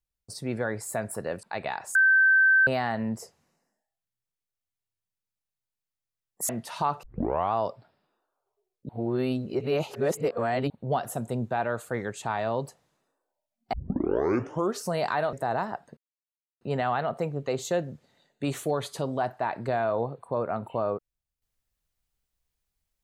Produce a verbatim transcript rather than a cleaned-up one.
to be very sensitive, I guess. And I'm talking about we want something better for your child. And personally, I don't that up. You know, I don't think that they should be forced to let that go, quote unquote.